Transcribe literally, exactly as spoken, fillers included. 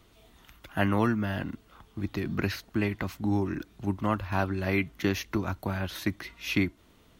An old man with a breastplate of gold would not have lied just to acquire six sheep.